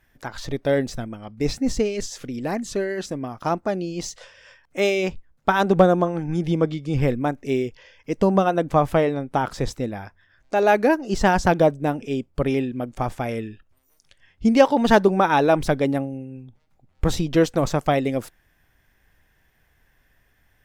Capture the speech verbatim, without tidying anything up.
tax returns ng mga businesses, freelancers, ng mga companies, eh, paano ba namang hindi magiging helmant? Eh, itong mga nagpa-file ng taxes nila, talagang isasagad ng April magpa-file. Hindi ako masyadong maalam sa ganyang procedures, no, sa filing of